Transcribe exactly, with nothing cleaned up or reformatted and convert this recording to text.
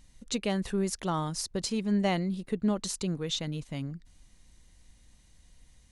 He looked again through his glass, but even then he could not distinguish anything.